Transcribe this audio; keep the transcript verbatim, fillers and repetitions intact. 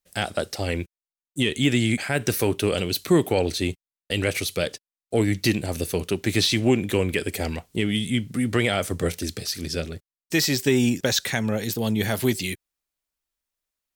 at that time. Yeah, either you had the photo and it was poor quality in retrospect, or you didn't have the photo because she wouldn't go and get the camera. You know, you, you bring it out for birthdays, basically, sadly. This is the best camera, is the one you have with you.